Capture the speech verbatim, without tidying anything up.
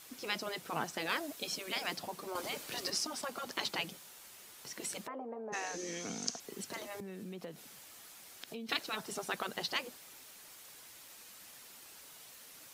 qui va tourner pour Instagram et celui-là il va te recommander plus de cent cinquante hashtags parce que c'est pas les mêmes euh, c'est pas les mêmes méthodes. Et une fois que tu vas avoir tes cent cinquante hashtags,